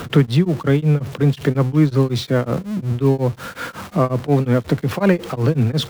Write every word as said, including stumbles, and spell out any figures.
тоді Україна, в принципі, наблизилася до повної автокефалії, але не скоро.